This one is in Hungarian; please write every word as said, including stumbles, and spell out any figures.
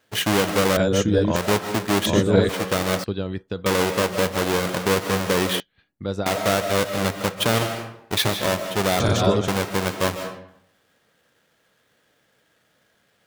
süllyedt bele a drogfüggőségbe, és utána az hogyan vitte bele őt abba, hogy a börtönbe is bezárták ennek kapcsán, és hát a csodálás dolgoknak a